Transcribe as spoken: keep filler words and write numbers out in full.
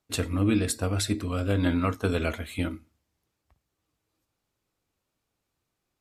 Chernóbil estaba situada en el norte de la región.